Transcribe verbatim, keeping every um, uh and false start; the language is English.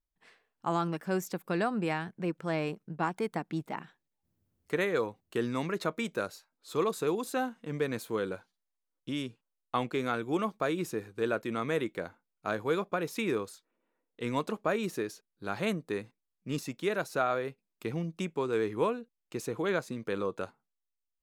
Along the coast of Colombia, they play bate tapita. Creo que el nombre chapitas solo se usa en Venezuela. Y, aunque en algunos países de Latinoamérica hay juegos parecidos, en otros países la gente ni siquiera sabe que es un tipo de béisbol que se juega sin pelota.